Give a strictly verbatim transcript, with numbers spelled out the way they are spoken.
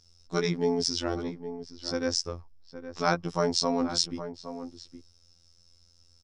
Good evening, Missus Remedy, said Esther. Glad to find someone to speak.